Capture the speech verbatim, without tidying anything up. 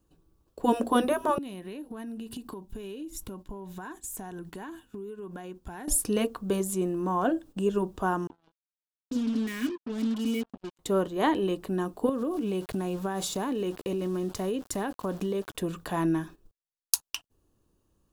Kuom kuonde mong'ere wan gi Kikopey, Stopover, Salga, Ruiru Bypass, Lake Basin Mall gi Rupama. Nam wan gi Lake Victoria, Lake Nakuru, Lake Naivasha, Lake Elementaita kod Lake Turkana.